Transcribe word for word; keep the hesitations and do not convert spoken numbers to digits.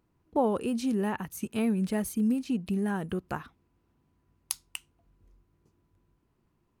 pọ̀ èjìlá àti ẹ̀rin já sí méjìdínláàádọ́ta.